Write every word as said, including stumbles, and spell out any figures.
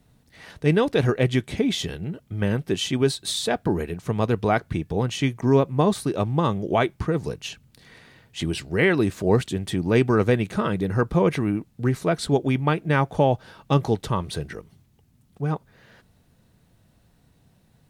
They note that her education meant that she was separated from other black people, and she grew up mostly among white privilege. She was rarely forced into labor of any kind, and her poetry reflects what we might now call Uncle Tom syndrome. Well,